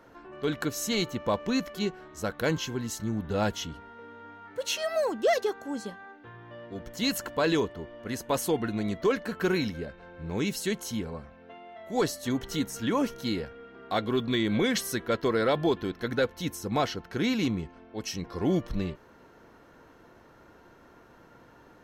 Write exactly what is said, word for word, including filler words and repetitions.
Только все эти попытки заканчивались неудачей. Почему, дядя Кузя? У птиц к полету приспособлены не только крылья, но и все тело. Кости у птиц легкие, а грудные мышцы, которые работают, когда птица машет крыльями, очень крупные.